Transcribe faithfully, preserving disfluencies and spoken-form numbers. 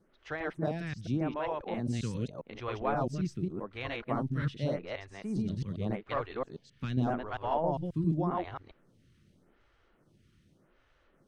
Trans fats, G M O, and soy. Enjoy wild seafood, organic and fresh eggs, and seasonal organic produce. Find out about all food wild.